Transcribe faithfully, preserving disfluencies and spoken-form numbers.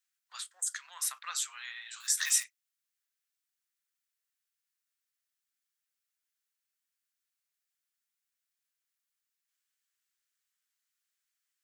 Moi, je pense que moi, à sa place, j'aurais j'aurais stressé.